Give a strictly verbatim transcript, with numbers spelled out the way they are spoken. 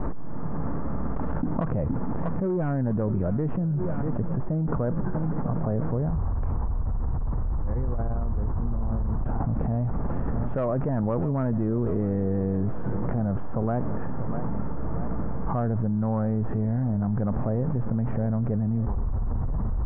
Okay, here we are in Adobe Audition. It's the same clip. I'll play it for you. Very loud, there's some noise. Okay, so again, what we want to do is kind of select part of the noise here, and I'm going to play it just to make sure I don't get any